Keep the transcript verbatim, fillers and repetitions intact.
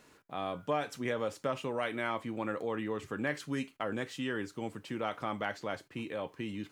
Uh, but we have a special right now. If you wanted to order yours for next week or next year, it's going for two dot com backslash P L P. Use